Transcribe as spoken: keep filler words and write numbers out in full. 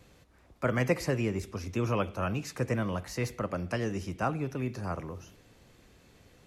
Permet accedir a dispositius electrònics que tenen l'accés per pantalla digital i utilitzar-los.